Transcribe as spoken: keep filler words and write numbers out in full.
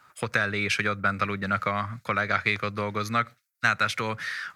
hotellé is, hogy ott bent aludjanak a kollégák, akik ott dolgoznak. Látástól